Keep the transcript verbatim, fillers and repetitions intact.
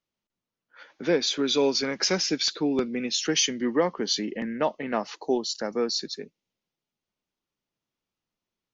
This results in excessive school administration bureaucracy and not enough course diversity.